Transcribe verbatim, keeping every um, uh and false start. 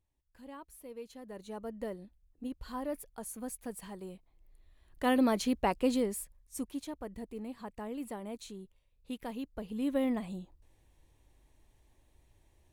खराब सेवेच्या दर्जाबद्दल मी फारच अस्वस्थ झालेय, कारण माझी पॅकेजेस चुकीच्या पद्धतीने हाताळली जाण्याची ही काही पहिली वेळ नाही.